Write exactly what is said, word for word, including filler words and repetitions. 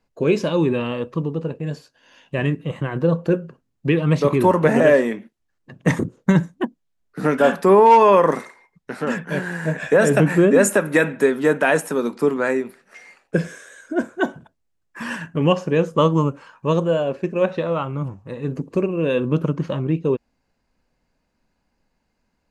كويسه قوي. ده الطب البيطري فيه ناس، يعني احنا عندنا الطب بيبقى ماشي كده، دكتور يقول لك بهايم. دكتور. يا اسطى، يا الدكتور. اسطى بجد بجد عايز تبقى دكتور بهايم. مصر يا اسطى واخده واخده فكره وحشه قوي عنهم. الدكتور البيطري ده في امريكا